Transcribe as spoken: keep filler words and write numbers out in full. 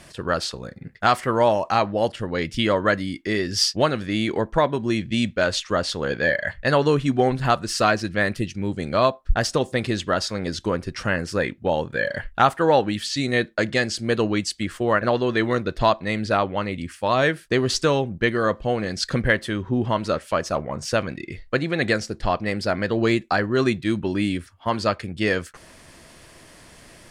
to wrestling. After all, at welterweight, he already is one of the, or probably the best wrestler there. And although he won't have the size advantage moving up, I still think his wrestling is going to translate well there. After all, we've seen it against middleweights before, and although they weren't the top names at one eighty-five, they were still bigger opponents compared to who Khamzat fights at one seventy. But even against the top names at middleweight, I really do believe Khamzat can give